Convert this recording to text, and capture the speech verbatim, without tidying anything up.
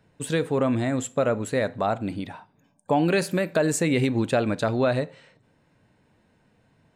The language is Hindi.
दूसरे फोरम हैं उस पर अब उसे एतबार नहीं रहा। कांग्रेस में कल से यही भूचाल मचा हुआ है।